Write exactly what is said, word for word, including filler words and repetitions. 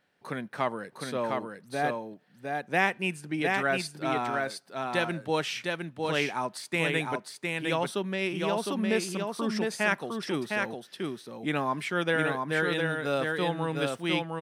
couldn't cover it. Couldn't so cover it. That, so that that needs to be addressed. That needs to be addressed. Uh, Devin Bush, Devin Bush played outstanding, played outstanding. But he also made. He, he also missed some crucial tackles too. Tackles too. So you know, I'm sure they're. You know, I'm they're sure in they're the film room this week.